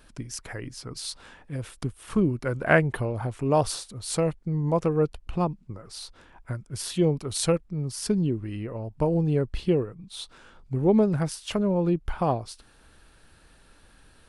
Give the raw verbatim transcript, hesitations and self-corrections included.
these cases if the foot and ankle have lost a certain moderate plumpness and assumed a certain sinewy or bony appearance. The woman has generally passed